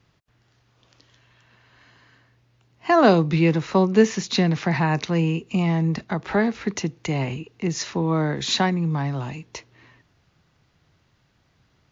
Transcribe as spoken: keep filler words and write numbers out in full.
Hello, beautiful. This is Jennifer Hadley, and our prayer for today is for shining my light.